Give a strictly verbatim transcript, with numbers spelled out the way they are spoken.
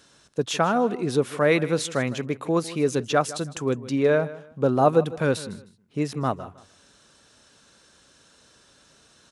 The child is afraid of a stranger because he is adjusted to a dear, beloved person, his mother.